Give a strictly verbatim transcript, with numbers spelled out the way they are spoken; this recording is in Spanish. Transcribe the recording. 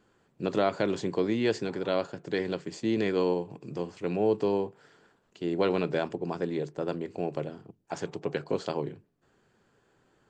No trabajar los cinco días, sino que trabajas tres en la oficina y dos, dos remotos, que igual, bueno, te da un poco más de libertad también como para hacer tus propias cosas, obvio.